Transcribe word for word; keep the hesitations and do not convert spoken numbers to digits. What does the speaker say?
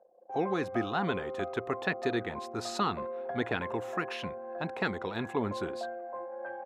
Always be laminated to protect it against the sun, mechanical friction, and chemical influences.